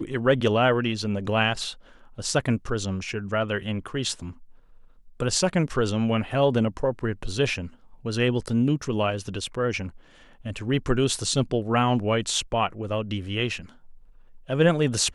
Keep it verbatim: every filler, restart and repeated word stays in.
irregularities in the glass, a second prism should rather increase them. But a second prism, when held in appropriate position, was able to neutralize the dispersion and to reproduce the simple round white spot without deviation. Evidently, the